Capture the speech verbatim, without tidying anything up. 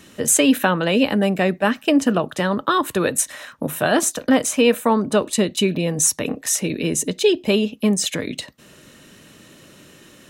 Let's see family and then go back into lockdown afterwards. Well, first, let's hear from Doctor Julian Spinks, who is a G P in Strood.